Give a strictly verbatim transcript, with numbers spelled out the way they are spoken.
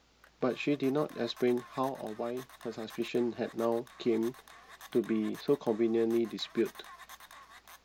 but she did not explain how or why her suspicion had now came to be so conveniently dispelled